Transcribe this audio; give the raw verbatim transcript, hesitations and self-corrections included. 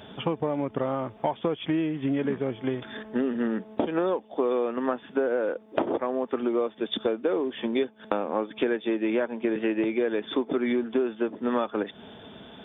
Shu promouter, oqsochli, jingalak sochli. Mhm. Shuni nimasida promouterlik ostida chiqadi-da, u shunga hozir kelajakda, yaqin kelajakdagi super yulduz deb nima qilish.